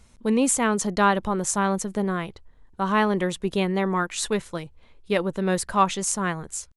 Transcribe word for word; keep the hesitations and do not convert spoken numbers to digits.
When these sounds had died upon the silence of the night, the Highlanders began their march swiftly, yet with the most cautious silence.